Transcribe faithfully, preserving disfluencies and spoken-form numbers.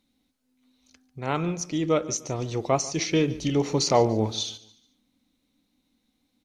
Namensgeber ist der jurassische Dilophosaurus.